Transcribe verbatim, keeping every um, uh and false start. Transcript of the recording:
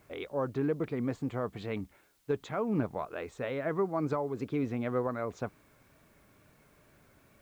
or deliberately misinterpreting the tone of what they say. Everyone's always accusing everyone else of